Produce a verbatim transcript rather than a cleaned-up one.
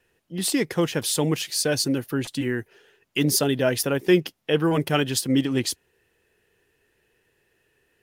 you see a coach have so much success in their first year in Sonny Dykes that I think everyone kind of just immediately expects